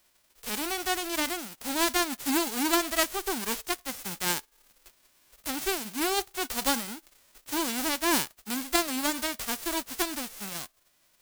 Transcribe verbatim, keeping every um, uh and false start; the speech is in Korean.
게리맨더링이라는 공화당 주요 의원들의 소송으로 시작됐습니다. 당시 뉴욕주 법원은 주 의회가 민주당 의원들 다수로 구성돼 있으며